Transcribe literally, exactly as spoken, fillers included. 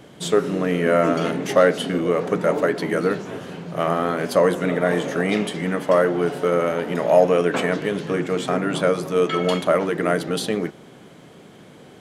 Certainly uh, try to uh, put that fight together. Uh, it's always been a guy's dream to unify with uh, you know all the other champions. Billy Joe Saunders has the, the one title that Ganai's missing. We